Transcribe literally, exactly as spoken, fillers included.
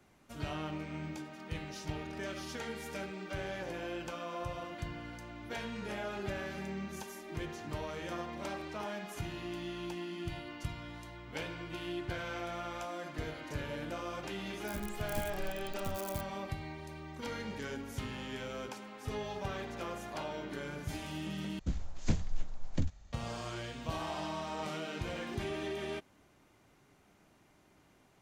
Land im Schmuck der schönsten Wälder, wenn der längst mit neuer Pracht einzieht, wenn die Berge, Täler, Wiesen, Felder grün geziert, soweit das Auge sieht. Ein Waldeck